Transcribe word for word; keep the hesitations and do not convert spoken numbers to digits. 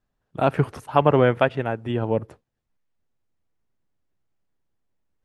لا، في خطوط حمراء ما ينفعش نعديها برضه.